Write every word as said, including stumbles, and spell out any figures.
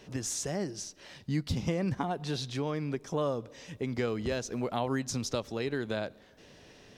this says. You cannot just join the club and go, yes. And I'll read some stuff later that